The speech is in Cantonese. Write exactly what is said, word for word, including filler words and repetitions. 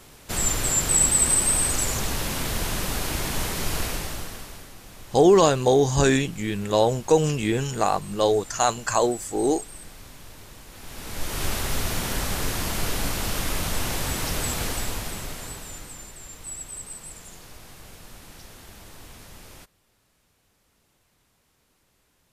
好耐冇去元朗公園南路探舅父。